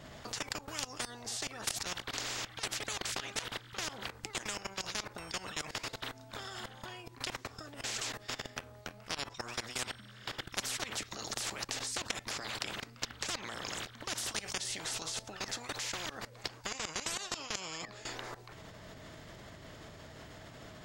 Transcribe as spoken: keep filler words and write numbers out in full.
I'll take a well-earned siesta. If you don't find it, well, you know what will happen, don't you? Uh, I get punished. Oh, poor Vivian. That's right, you little twit. So get cracking. Come, Merlin. Let's leave this useless fool to its shore.